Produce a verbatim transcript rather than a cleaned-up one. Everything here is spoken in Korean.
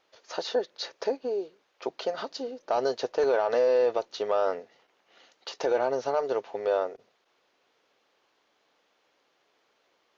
사실 재택이 좋긴 하지. 나는 재택을 안 해봤지만 재택을 하는 사람들을 보면